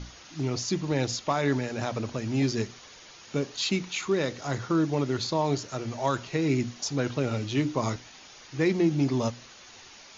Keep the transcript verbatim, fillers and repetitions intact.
you know, Superman, Spider-Man happen to play music. But Cheap Trick, I heard one of their songs at an arcade, somebody playing on a jukebox. They made me love it.